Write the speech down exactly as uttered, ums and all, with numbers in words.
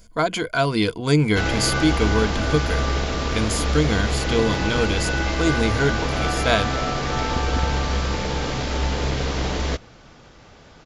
Roger Elliott lingered to speak a word to Hooker, and Springer, still unnoticed, plainly heard what he said.